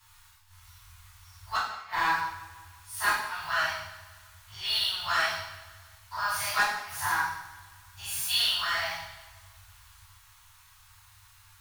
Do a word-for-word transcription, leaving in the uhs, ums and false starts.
Conseguenza, distinguere.